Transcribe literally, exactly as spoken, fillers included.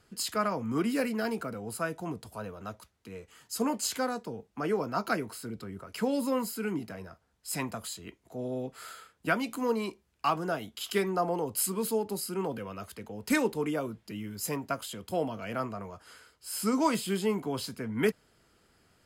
力を無理やり何かで抑え込むとかではなくって、その力と、まあ、要は仲良くするというか、共存するみたいな選択肢。こう、闇雲に危ない危険なものを潰そうとするのではなくて、こう、手を取り合うっていう選択肢をトーマが選んだのが、すごい主人公しててめっ